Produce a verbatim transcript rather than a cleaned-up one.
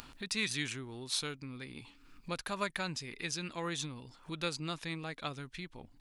It is usual, certainly, but Cavalcanti is an original who does nothing like other people.